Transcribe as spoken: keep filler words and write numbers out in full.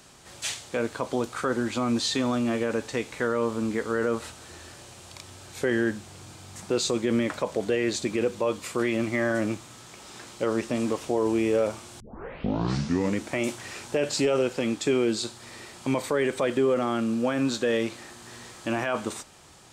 Got a couple of critters on the ceiling I got to take care of and get rid of. Figured this will give me a couple days to get it bug free in here and everything before we uh, do any paint. That's the other thing too, is I'm afraid if I do it on Wednesday and I have the